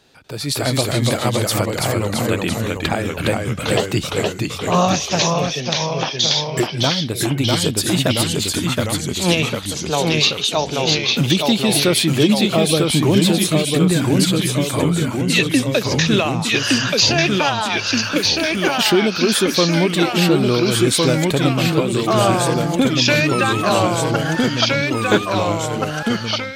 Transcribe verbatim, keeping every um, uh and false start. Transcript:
Das ist das einfach ist eine Arbeitsverteilung unter den Teilberechtigten. Oh, ist das oh, ist das oh, Nein, das sind die Gesetze. Ich habe Gesetze. Ich habe Gesetze. Nee, das glaube ich. Ich auch glaube ich. Wichtig ist, dass Sie, wenn Sie arbeiten, grundsätzlich in der Grundsatzpause. Ist klar. Schöne Grüße von Mutti Ingelow. Schönen Dank. Schönen Dank.